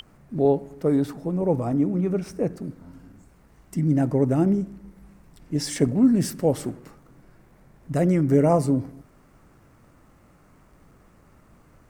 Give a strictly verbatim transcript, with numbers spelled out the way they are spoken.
bo to jest uhonorowanie uniwersytetu. Tymi nagrodami jest szczególny sposób daniem wyrazu